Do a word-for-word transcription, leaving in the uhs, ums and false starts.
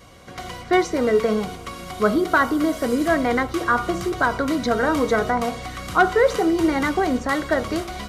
फिर से मिलते हैं। वहीं पार्टी में समीर और नैना की आपसी बातों में झगड़ा हो जाता है और फिर समीर नैना को इंसल्ट करते